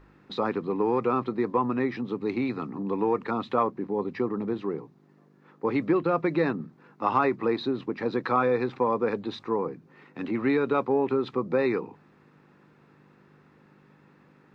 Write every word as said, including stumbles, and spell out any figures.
the sight of the Lord after the abominations of the heathen, whom the Lord cast out before the children of Israel. For he built up again the high places which Hezekiah his father had destroyed, and he reared up altars for Baal,